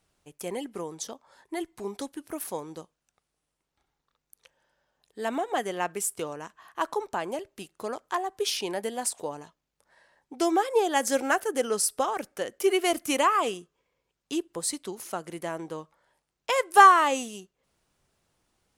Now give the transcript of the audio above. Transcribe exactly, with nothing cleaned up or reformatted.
e tiene il broncio nel punto più profondo. La mamma della bestiola accompagna il piccolo alla piscina della scuola. «Domani è la giornata dello sport, ti divertirai!» Ippo si tuffa gridando «E vai!»